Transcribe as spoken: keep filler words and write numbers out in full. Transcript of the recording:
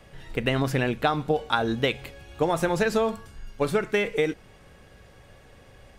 que tenemos en el campo al deck. ¿Cómo hacemos eso? Por suerte el